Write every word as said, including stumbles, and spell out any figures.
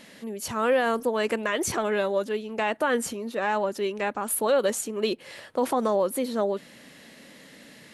女强人作为一个男强人，我就应该断情绝爱，我就应该把所有的心力都放到我自己身上。我